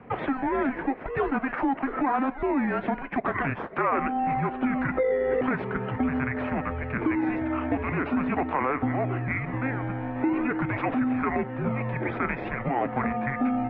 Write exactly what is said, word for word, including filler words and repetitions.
Sandwich kupiony wykształtny na boję, sandwich au caca. Stan, ignorais-tu que presque toutes les élections depuis qu'elles existent ont donné à choisir entre un lavement et une merde. Il n'y a que des gens suffisamment pourris qui puissent aller si loin en politique.